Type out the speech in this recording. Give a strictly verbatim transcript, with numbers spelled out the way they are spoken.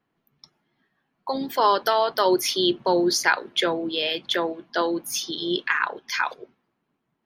功課多到似報仇做野做到似熬頭